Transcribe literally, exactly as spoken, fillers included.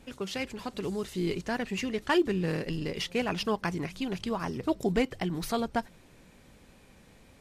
كل شيء باش نحط الامور في اطار باش نمشيو لقلب الاشكال على شنو قاعدين نحكيو نحكيو على العقوبات المسلطه